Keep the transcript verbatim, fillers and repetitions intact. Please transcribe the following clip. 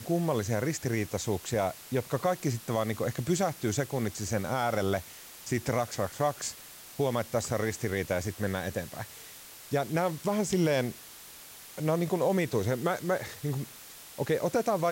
kummallisia ristiriitaisuuksia, jotka kaikki sitten vaan niin ehkä pysähtyy sekunniksi sen äärelle, sitten raks, raks, raks, huomaa, että tässä on ristiriita ja sitten mennään eteenpäin. Ja nämä on vähän silleen, nämä on niin kuin omituisia. Mä, mä, niin kuin, okei, otetaan vaikka